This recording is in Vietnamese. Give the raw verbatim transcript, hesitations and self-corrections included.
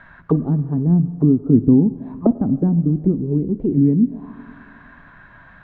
Công an Hà Nam vừa khởi tố bắt tạm giam đối tượng Nguyễn Thị Luyến,